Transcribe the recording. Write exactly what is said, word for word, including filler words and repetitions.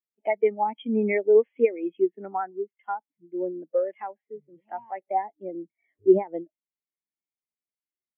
I've been watching in your little series, using them on rooftops and doing the birdhouses and yeah. stuff like that. And we have an